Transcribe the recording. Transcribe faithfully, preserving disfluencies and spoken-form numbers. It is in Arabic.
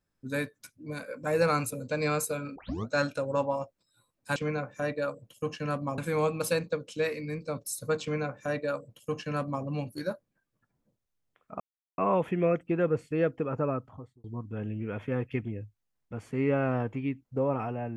بداية ما- بعيدا عن سنة تانية مثلا وتالتة ورابعة تتعلمش منها بحاجة أو تخرجش منها بمعلومة، في مواد مثلا أنت بتلاقي إن أنت ما بتستفادش منها بحاجة أو تخرجش منها بمعلومة مفيدة. اه، في مواد كده بس هي بتبقى تبع التخصص برضه، يعني بيبقى فيها كيمياء، بس هي تيجي تدور على